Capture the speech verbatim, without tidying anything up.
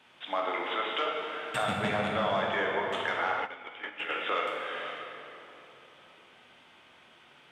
my little sister, and we had no idea what was going to happen in the future. So